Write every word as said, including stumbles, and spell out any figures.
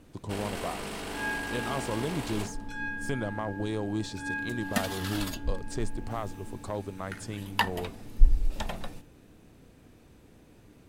the coronavirus. And also, let me just send out my well wishes to anybody who uh, tested positive for COVID nineteen or